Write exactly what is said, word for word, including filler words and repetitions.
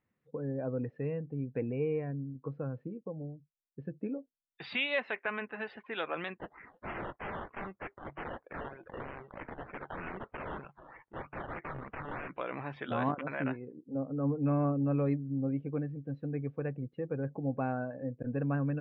jue- adolescentes y pelean, cosas así, como ese estilo. Sí, exactamente es ese estilo, realmente. Podremos decirlo de esa No, no, manera. sí, no, no, no, no lo no dije con esa intención de que fuera cliché, pero es como para entender más o menos